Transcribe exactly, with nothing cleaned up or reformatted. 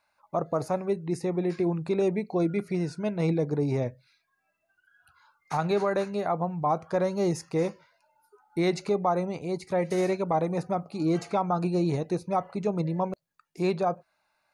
और person with disability उनके लिए भी कोई भी फीस इसमें नहीं लग रही है। आगे बढ़ेंगे, अब हम बात करेंगे इसके एज के बारे में, एज क्राइटेरिया के बारे में। इसमें आपकी एज क्या मांगी गई है, तो इसमें आपकी जो मिनिमम एज आप